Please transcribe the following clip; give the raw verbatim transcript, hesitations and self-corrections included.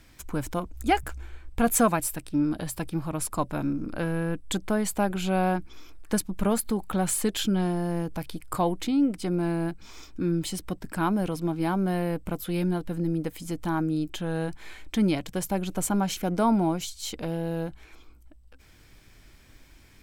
wpływ. To jak pracować z takim, z takim horoskopem? Czy to jest tak, że to jest po prostu klasyczny taki coaching, gdzie my się spotykamy, rozmawiamy, pracujemy nad pewnymi deficytami, czy, czy nie? Czy to jest tak, że ta sama świadomość